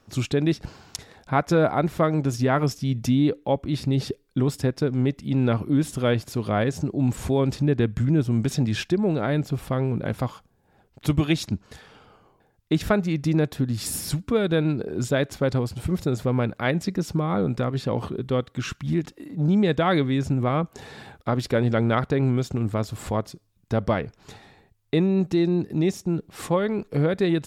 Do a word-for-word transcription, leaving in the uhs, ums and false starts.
zuständig, hatte Anfang des Jahres die Idee, ob ich nicht Lust hätte, mit ihnen nach Österreich zu reisen, um vor und hinter der Bühne so ein bisschen die Stimmung einzufangen und einfach zu berichten. Ich fand die Idee natürlich super, denn seit zweitausendfünfzehn, das war mein einziges Mal und da habe ich auch dort gespielt, nie mehr da gewesen war, habe ich gar nicht lange nachdenken müssen und war sofort dabei. In den nächsten Folgen hört ihr jetzt